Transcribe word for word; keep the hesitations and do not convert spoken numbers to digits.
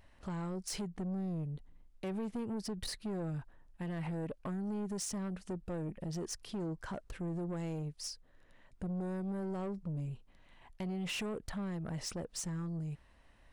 Clouds hid the moon. Everything was obscure, and I heard only the sound of the boat as its keel cut through the waves. The murmur lulled me, and in a short time I slept soundly.